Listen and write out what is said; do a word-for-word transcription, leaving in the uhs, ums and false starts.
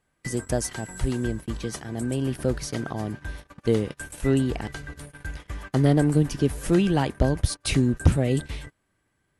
because it does have premium features, and I'm mainly focusing on the free app. And then I'm going to give three light bulbs to Prey,